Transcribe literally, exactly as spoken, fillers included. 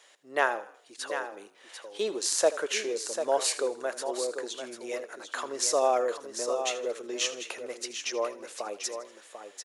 Now, he told now, me, he was secretary of the Moscow Metal Workers Union and a commissar of the Military Revolutionary Committee during the fighting.